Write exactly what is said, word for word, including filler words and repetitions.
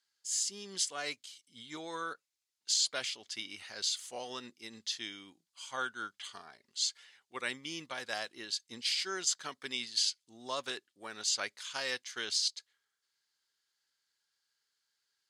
seems like your specialty has fallen into harder times. What I mean by that is insurance companies love it when a psychiatrist